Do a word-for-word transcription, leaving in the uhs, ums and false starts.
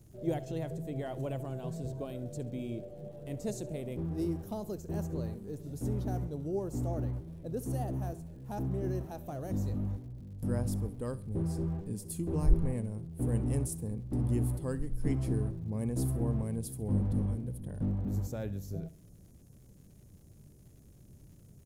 You actually have to figure out what everyone else is going to be anticipating. The conflict's escalating. It's the besieged having the war starting. And this set has half Mirrodin, half Phyrexian. Grasp of Darkness is two black mana for an instant to give target creature minus four, minus four until end of turn. Just decided just to